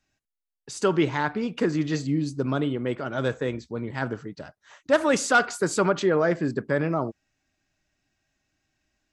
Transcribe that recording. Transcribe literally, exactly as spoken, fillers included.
still be happy because you just use the money you make on other things when you have the free time. Definitely sucks that so much of your life is dependent on